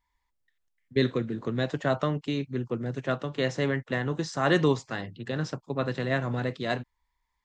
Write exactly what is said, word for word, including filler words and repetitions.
बिल्कुल बिल्कुल, मैं तो चाहता हूँ कि बिल्कुल मैं तो चाहता हूँ कि ऐसा इवेंट प्लान हो कि सारे दोस्त आए, ठीक है ना, सबको पता चले यार हमारा कि यार